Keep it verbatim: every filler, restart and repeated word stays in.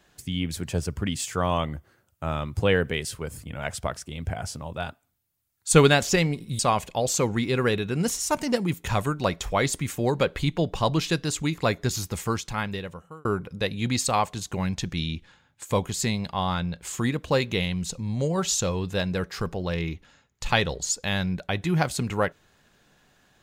Thieves, which has a pretty strong um, player base with, you know, Xbox Game Pass and all that. So in that same, Ubisoft also reiterated, and this is something that we've covered like twice before, but people published it this week like this is the first time they'd ever heard, that Ubisoft is going to be focusing on free-to-play games more so than their triple A titles. And I do have some direct